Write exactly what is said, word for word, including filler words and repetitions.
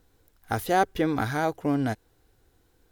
Afe apem aha akron na